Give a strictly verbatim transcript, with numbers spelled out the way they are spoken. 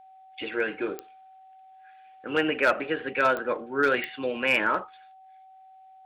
which is really good. And when the guy, because the guys have got really small mouths,